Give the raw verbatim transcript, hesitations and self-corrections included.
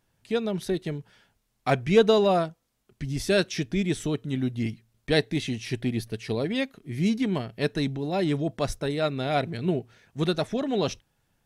Кеном с этим обедало пятьдесят четыре сотни людей. пять тысяч четыреста человек. Видимо, это и была его постоянная армия. Ну, вот эта формула,